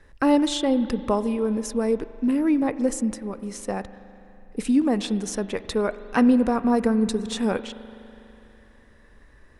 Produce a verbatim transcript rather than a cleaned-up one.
I am ashamed to bother you in this way, but Mary might listen to what you said. If you mentioned the subject to her, I mean about my going into the church,